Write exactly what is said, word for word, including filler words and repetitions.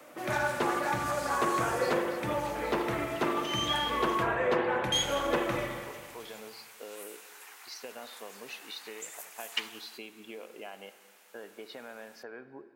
Hocanız e, listeden sormuş. İşte herkes listeyi biliyor. Yani e, geçememenin sebebi bu.